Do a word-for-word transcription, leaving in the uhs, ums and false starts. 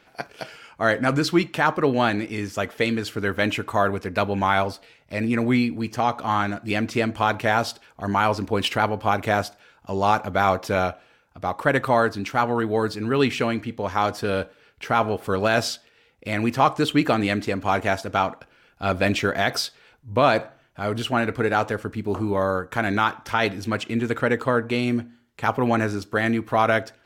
All right. Now, this week, Capital One is like famous for their venture card with their double miles. And, you know, we we talk on the M T M podcast, our Miles and Points Travel podcast, a lot about uh, about credit cards and travel rewards and really showing people how to travel for less. And we talked this week on the M T M podcast about uh, Venture X, but I just wanted to put it out there for people who are kind of not tied as much into the credit card game. Capital One has this brand new product.